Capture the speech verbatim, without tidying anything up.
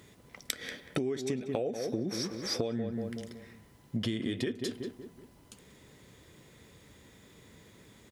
Durch den Aufruf von gedit